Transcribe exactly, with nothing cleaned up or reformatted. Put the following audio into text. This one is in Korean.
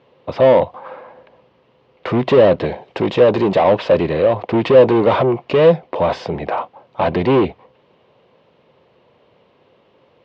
서 둘째 아들, 둘째 아들이 이제 아홉 살이래요. 둘째 아들과 함께 보았습니다. 아들이